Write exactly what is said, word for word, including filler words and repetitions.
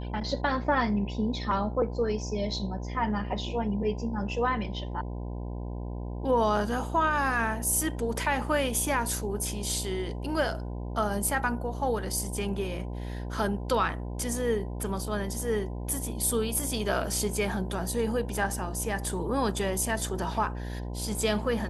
啊，是拌饭。你平常会做一些什么菜呢？还是说你会经常去外面吃饭？我的话是不太会下厨，其实因为呃下班过后我的时间也很短，就是怎么说呢，就是自己属于自己的时间很短，所以会比较少下厨。因为我觉得下厨的话时间会很